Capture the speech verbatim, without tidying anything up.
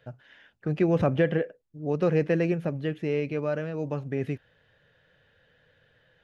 क्योंकि वो सब्जेक्ट वो तो रहते, लेकिन सब्जेक्ट्स ए के बारे में वो बस बेसिक